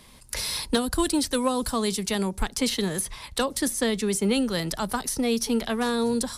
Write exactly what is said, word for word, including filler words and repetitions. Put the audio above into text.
Now, according to the Royal College of General Practitioners, doctors' surgeries in England are vaccinating around